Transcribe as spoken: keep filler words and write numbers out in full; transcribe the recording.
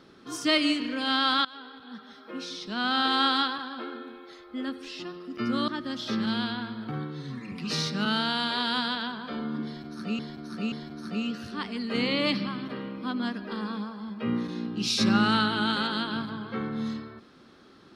צעירה, אישה, לבשה כותו חדשה, גישה, חיכה אליה המראה, אישה